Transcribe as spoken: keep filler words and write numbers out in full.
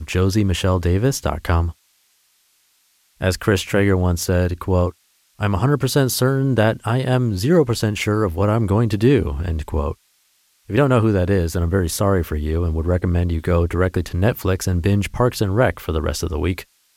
josie michelle davis dot com. As Chris Traeger once said, quote, "I'm one hundred percent certain that I am zero percent sure of what I'm going to do," end quote. If you don't know who that is, then I'm very sorry for you and would recommend you go directly to Netflix and binge Parks and Rec for the rest of the week.